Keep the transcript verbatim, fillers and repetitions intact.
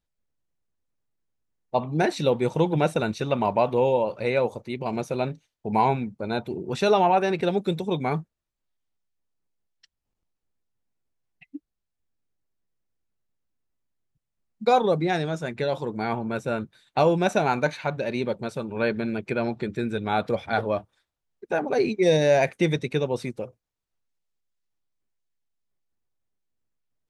طب ماشي، لو بيخرجوا مثلا شله مع بعض، هو هي وخطيبها مثلا، ومعاهم بنات وشله مع بعض يعني كده، ممكن تخرج معاهم. جرب يعني مثلا كده اخرج معاهم مثلا. او مثلا ما عندكش حد قريبك مثلا قريب منك كده، ممكن تنزل معاه تروح قهوه، تعمل اي اكتيفيتي كده بسيطه.